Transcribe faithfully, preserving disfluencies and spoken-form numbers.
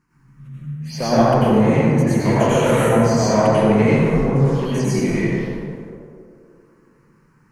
Sao Tome ist die Hauptstadt von Sao Tome und Príncipe.